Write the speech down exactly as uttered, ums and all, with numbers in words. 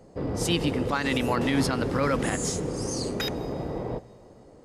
See if you can find any more news on the Protopets.